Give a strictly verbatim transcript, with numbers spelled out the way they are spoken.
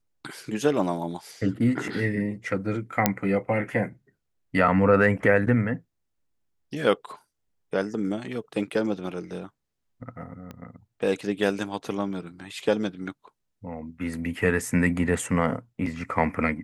Güzel anam ama. Peki hiç e, çadır kampı yaparken yağmura denk geldin mi? Yok. Geldim mi? Yok, denk gelmedim herhalde ya. Aa, Belki de geldim, hatırlamıyorum ya. Hiç gelmedim, yok. o biz bir keresinde Giresun'a izci kampına